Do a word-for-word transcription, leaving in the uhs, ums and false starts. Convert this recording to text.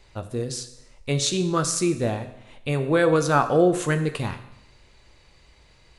of this, and she must see that. And where was our old friend the cat?